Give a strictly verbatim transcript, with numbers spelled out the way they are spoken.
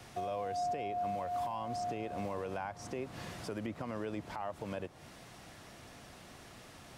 A lower state, a more calm state, a more relaxed state, so they become a really powerful meditation.